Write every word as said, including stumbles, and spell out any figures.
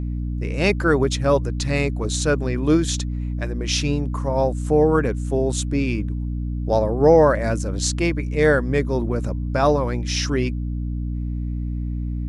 The anchor which held the tank was suddenly loosed, and the machine crawled forward at full speed, while a roar as of escaping air mingled with a bellowing shriek